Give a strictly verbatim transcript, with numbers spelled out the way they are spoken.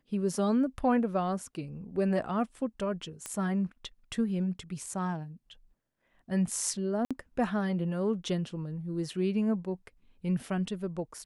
He was on the point of asking when the Artful Dodger signed to him to be silent, and slunk behind an old gentleman who was reading a book in front of a bookstore.